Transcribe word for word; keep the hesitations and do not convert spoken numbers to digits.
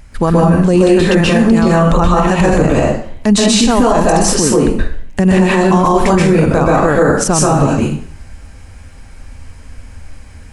One woman laid her gently down upon the heather bed, and she, she fell fast asleep, and had an awful dream about her somebody.